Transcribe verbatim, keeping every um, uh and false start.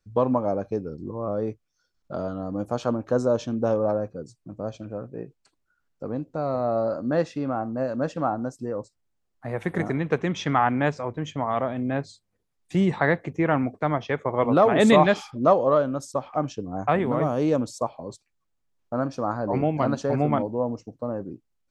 برمج على كده اللي هو ايه، انا ما ينفعش اعمل كذا عشان ده هيقول عليا كذا، ما ينفعش مش عارف ايه. طب انت ماشي مع الناس، ماشي مع الناس ليه اصلا؟ هي فكرة إن يعني أنت تمشي مع الناس أو تمشي مع آراء الناس، في حاجات كتيرة المجتمع شايفها غلط لو مع إن صح، الناس. لو اراء الناس صح امشي معاها، أيوه أيوه. انما هي مش صح اصلا، انا امشي معاها ليه؟ عموما انا شايف عموما الموضوع مش مقتنع بيه.